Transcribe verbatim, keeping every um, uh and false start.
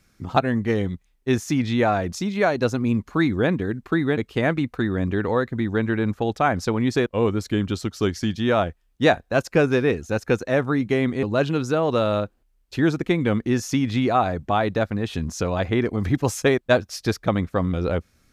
modern game is C G I'd. C G I doesn't mean pre-rendered. Pre-rendered can be pre-rendered or it can be rendered in full time. So when you say, oh, this game just looks like C G I, yeah, that's because it is. That's because every game in Legend of Zelda Tears of the Kingdom is C G I by definition. So I hate it when people say that's just coming from a